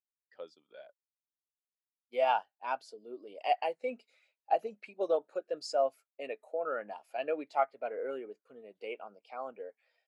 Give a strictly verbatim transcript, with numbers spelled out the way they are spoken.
because of that. Yeah, absolutely. I, I think I think people don't put themselves in a corner enough. I know we talked about it earlier with putting a date on the calendar,